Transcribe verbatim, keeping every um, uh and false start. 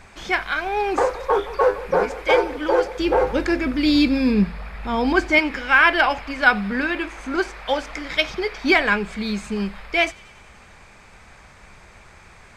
Ich habe Angst. Wo ist denn bloß die Brücke geblieben? Warum muss denn gerade auch dieser blöde Fluss ausgerechnet hier lang fließen? Der ist